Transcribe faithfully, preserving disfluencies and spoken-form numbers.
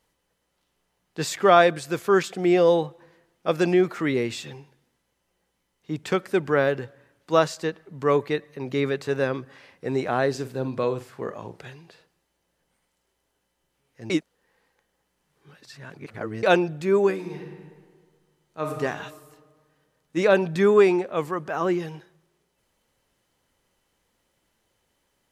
describes the first meal of the new creation. He took the bread, blessed it, broke it, and gave it to them, and the eyes of them both were opened. And the undoing of death, the undoing of rebellion.